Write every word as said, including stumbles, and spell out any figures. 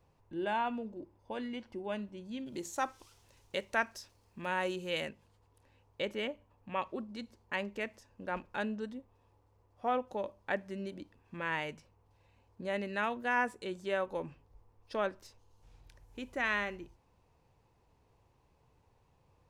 laamu ngu holliti wonde yimɓe sappo e tati maayi heen ete ma uddit enquête ngam andude holko addaniɓe maayde ñande nawgas e jeegom colte hitaande